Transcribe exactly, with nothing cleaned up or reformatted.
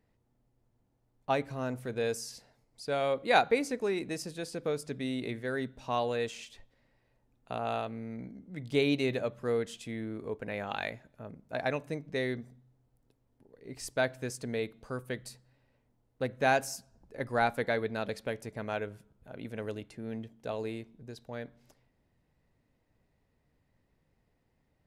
icon for this. So yeah, basically this is just supposed to be a very polished, um, gated approach to OpenAI. Um, I, I don't think they expect this to make perfect, like that's a graphic I would not expect to come out of uh, even a really tuned DALL-E at this point.